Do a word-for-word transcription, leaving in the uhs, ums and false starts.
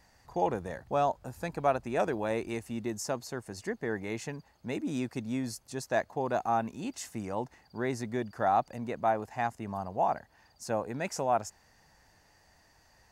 quota there. Well, think about it the other way. If you did subsurface drip irrigation, maybe you could use just that quota on each field, raise a good crop, and get by with half the amount of water. So it makes a lot of sense.